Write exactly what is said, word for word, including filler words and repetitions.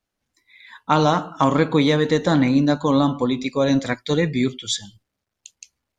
Hala, aurreko hilabeteetan egindako lan politikoaren traktore bihurtu zen.